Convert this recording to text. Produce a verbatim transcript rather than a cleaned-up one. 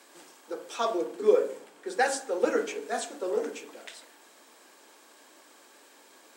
the public good. Because that's the literature. That's what the literature does.